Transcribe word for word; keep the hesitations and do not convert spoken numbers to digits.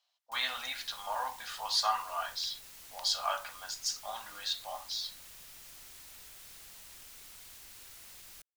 "We'll leave tomorrow before sunrise," was the alchemist's only response.